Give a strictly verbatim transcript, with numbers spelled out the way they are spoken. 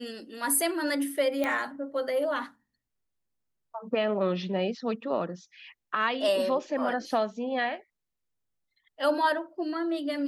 um- uma semana de feriado para poder ir lá. Porque é longe, né? Isso, oito horas. Aí É, oito você mora horas. sozinha, é? Eu moro com uma amiga